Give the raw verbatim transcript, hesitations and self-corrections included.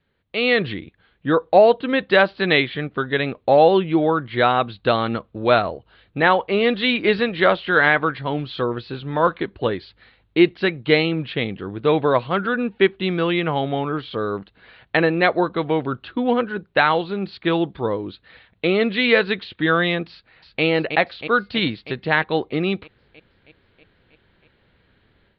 Angie, your ultimate destination for getting all your jobs done well. Now, Angie isn't just your average home services marketplace. It's a game changer with over one hundred fifty million homeowners served and a network of over two hundred thousand skilled pros. Angie has experience and expertise to tackle any